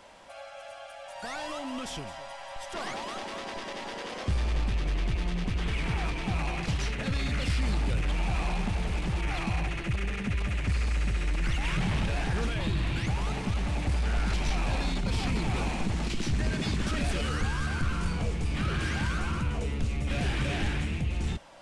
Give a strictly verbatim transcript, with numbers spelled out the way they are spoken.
Final mission. Start. Heavy machine gun. Grenade. Heavy machine gun. Enemy tracer.